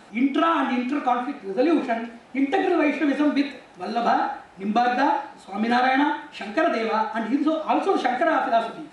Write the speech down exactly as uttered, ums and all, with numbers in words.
intra and inter conflict resolution, integral Vaishnavism with Vallabha, Nimbarda, Swaminarayana, Shankaradeva, and also Shankara philosophy.